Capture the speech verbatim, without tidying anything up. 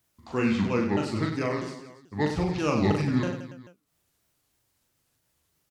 Crazy play, but guys, if I told you I love you.